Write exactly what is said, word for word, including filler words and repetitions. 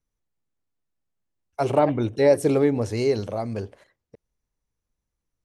Al Rumble, te iba a decir lo mismo, sí, el Rumble.